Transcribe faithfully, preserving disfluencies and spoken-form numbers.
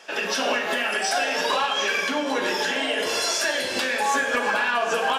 The joint down and stays popping, do it again. Statements in the mouths of